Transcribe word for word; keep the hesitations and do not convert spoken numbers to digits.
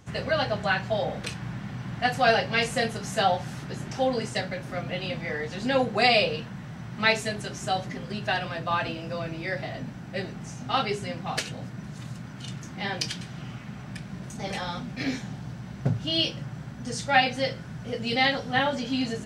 that we're like a black hole. That's why like my sense of self is totally separate from any of yours. There's no way my sense of self can leap out of my body and go into your head. It's obviously impossible. And and uh, he describes it, the analogy he uses